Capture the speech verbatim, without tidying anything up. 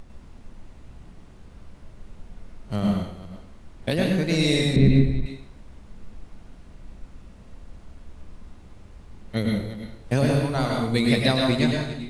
Uh, kayaknya tadi ừ. Thôi, hôm nào mình hẹn nhau tí nhé.